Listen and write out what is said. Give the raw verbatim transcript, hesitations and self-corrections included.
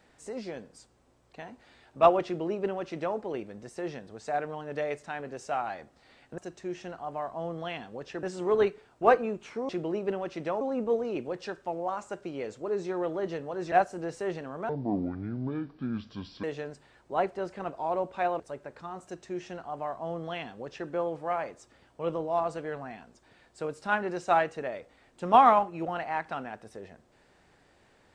Decisions, okay? About what you believe in and what you don't believe in. Decisions. With Saturn ruling the day, it's time to decide. And the institution of our own land. What's your, this is really what you truly believe in and what you don't really believe. What your philosophy is. What is your religion? What is your, that's the decision. And remember, when you make these decisions, life does kind of autopilot. It's like the constitution of our own land. What's your Bill of Rights? What are the laws of your lands? So it's time to decide today. Tomorrow, you want to act on that decision.